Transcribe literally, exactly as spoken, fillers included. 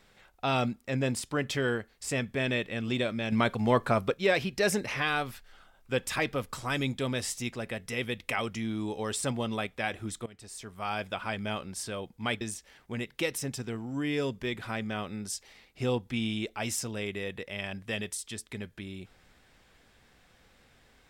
Um, and then sprinter Sam Bennett and lead-out man Michael Morkov. But yeah, he doesn't have the type of climbing domestique like a David Gaudu or someone like that who's going to survive the high mountains. So Mike is, when it gets into the real big high mountains, he'll be isolated, and then it's just going to be